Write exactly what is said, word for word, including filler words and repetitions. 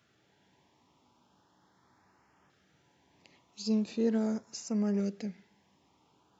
земфира самолеты